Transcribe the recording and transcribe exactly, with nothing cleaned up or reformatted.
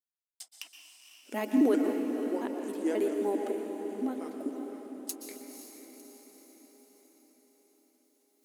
Rangi mwega wa iria rĩa ng'ombe magaku.